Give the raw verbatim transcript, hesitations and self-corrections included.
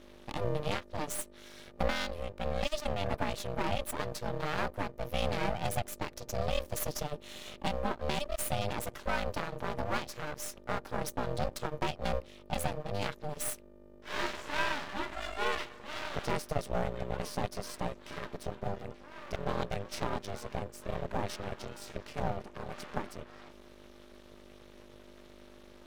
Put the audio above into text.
in Minneapolis. The man who'd been leading the immigration raids until now, Greg Bovino, is expected to leave the city in what may be seen as a climb down by the White House. Our correspondent, Tom Bateman, is in Minneapolis. Protesters were in the Minnesota State Capitol building, demanding charges against the immigration agents who killed Alex Bratty.